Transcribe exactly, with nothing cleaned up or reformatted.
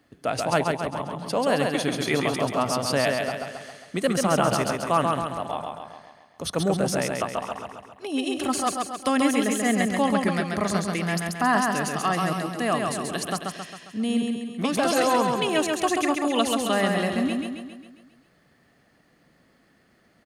pystyttäisiin vaikuttamaan. Se oleellinen kysymys ilmaston kanssa on se, että miten me saadaan siitä kannattavaa, koska muuten se ei tapahdu. Niin, introssa toin esille sen, että kolmekymmentä prosenttia näistä päästöistä aiheutuu teollisuudesta. Niin, mikä se on? Niin, jos tosi kiva kuulla susta, Emeli.